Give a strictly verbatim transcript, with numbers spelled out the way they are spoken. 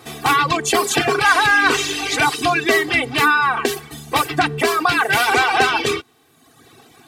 Получил вчера, шрапнули меня, вот так комара.